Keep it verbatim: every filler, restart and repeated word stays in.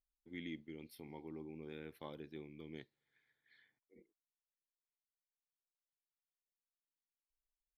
Equilibrio, insomma, quello che uno deve fare, secondo me.